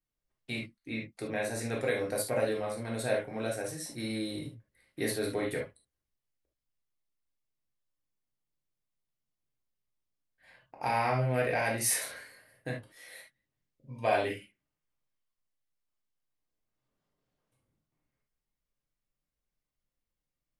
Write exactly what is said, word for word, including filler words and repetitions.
y, y tú me vas haciendo preguntas para yo más o menos saber cómo las haces y, y después voy yo. Ah, María, ah, listo. Vale.